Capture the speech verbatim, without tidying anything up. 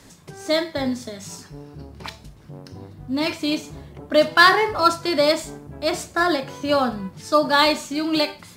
sentences. Next is, preparen ustedes esta lección. So guys, yung lex